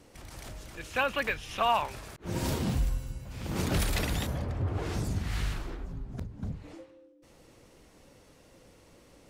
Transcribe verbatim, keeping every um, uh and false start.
It sounds like a song.